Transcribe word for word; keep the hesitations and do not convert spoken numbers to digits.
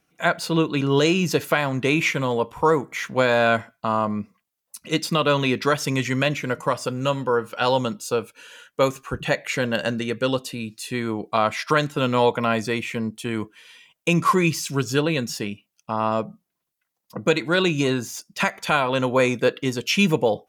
absolutely lays a foundational approach where um, it's not only addressing, as you mentioned, across a number of elements of both protection and the ability to uh, strengthen an organization to increase resiliency, uh, but it really is tactile in a way that is achievable